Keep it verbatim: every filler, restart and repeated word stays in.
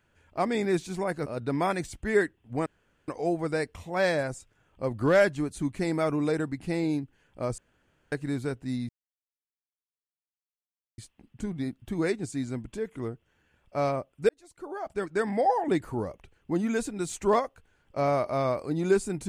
I mean, it's just like a, a demonic spirit went over that class of graduates who came out who later became uh, executives at the two, two agencies in particular. Uh, they're just corrupt. They're, they're morally corrupt. When you listen to Strzok, uh, uh, when you listen to